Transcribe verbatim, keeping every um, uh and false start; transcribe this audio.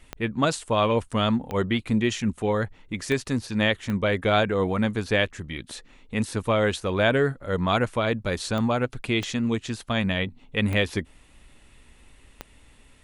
It must follow from or be conditioned for existence in action by God or one of his attributes, insofar as the latter are modified by some modification which is finite and has a